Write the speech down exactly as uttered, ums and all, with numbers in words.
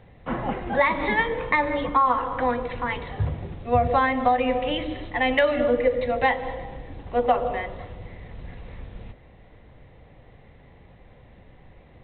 Lesson, and we are going to find her. You are a fine body of geese, and I know you will give it your best. Good luck, men.